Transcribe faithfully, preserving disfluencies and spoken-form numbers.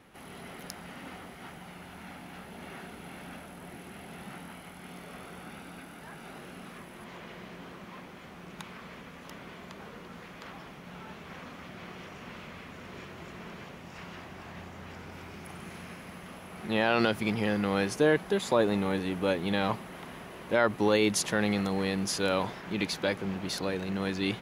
Yeah, I don't know if you can hear the noise. They're they're slightly noisy, but you know, there are blades turning in the wind, so you'd expect them to be slightly noisy.